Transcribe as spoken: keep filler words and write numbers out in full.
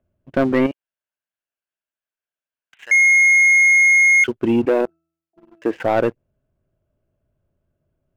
também suprida necessária